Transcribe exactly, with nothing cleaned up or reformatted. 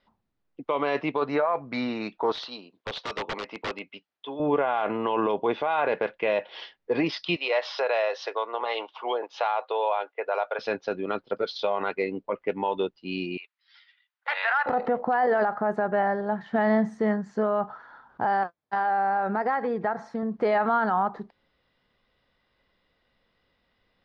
Come tipo di hobby, così, impostato come tipo di pittura, non lo puoi fare perché rischi di essere, secondo me, influenzato anche dalla presenza di un'altra persona che in qualche modo ti... Eh, però è proprio quello la cosa bella, cioè nel senso, eh, eh, magari darsi un tema, no?